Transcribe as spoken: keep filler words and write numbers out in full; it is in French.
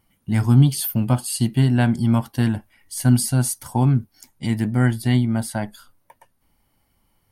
Les remixes font participer L'Âme Immortelle, Samsa Strom et The Birthday Massacre.